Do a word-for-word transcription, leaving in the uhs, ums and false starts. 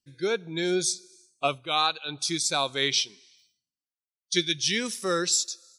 good news of God unto salvation. To the Jew first,